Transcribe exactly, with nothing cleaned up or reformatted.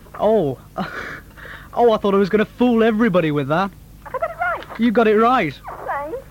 Oh. Oh, I thought I was going to fool everybody with that. Have I got it right? You got it right.